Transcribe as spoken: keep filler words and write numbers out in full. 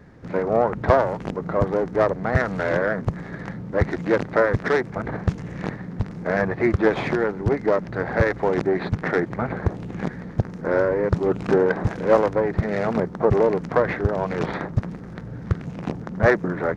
They won't talk because they've got a man there and they could get fair treatment. And if he just sure that we got to halfway decent treatment, uh, it would uh, elevate him. It'd put a little pressure on his neighbors, I